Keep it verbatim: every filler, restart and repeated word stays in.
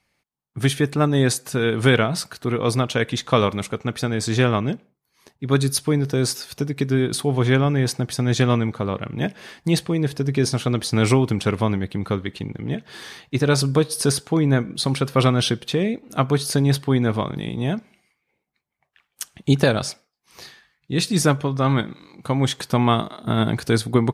wyświetlany jest wyraz, który oznacza jakiś kolor, na przykład napisany jest zielony i bodziec spójny to jest wtedy, kiedy słowo zielony jest napisane zielonym kolorem, nie? Niespójny wtedy, kiedy jest na przykład napisane żółtym, czerwonym, jakimkolwiek innym, nie? I teraz bodźce spójne są przetwarzane szybciej, a bodźce niespójne wolniej, nie? I teraz, jeśli zapodamy komuś, kto ma, kto jest w głębokim